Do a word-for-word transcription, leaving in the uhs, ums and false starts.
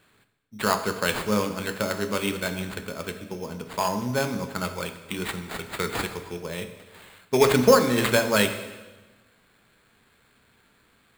drop their price low and undercut everybody, but that means that the other people will end up following them, and they'll kind of like do this in a sort of cyclical way. But what's important is that like